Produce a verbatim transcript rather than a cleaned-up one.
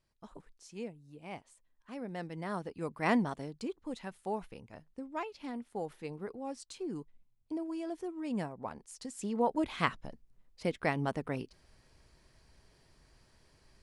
Oh, dear, yes. I remember now that your grandmother did put her forefinger, the right-hand forefinger it was too, in the wheel of the wringer once to see what would happen, said Grandmother Great.